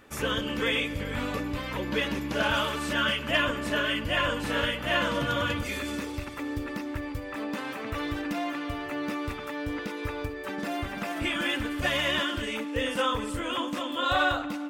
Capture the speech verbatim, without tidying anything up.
Sun break through, open the clouds, shine down, shine down, shine down on you. Here in the family, there's always room for more.